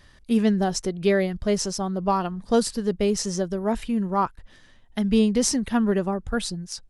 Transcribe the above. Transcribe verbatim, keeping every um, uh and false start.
Even thus did Geryon place us on the bottom, close to the bases of the rough-hewn rock, and being disencumbered of our persons,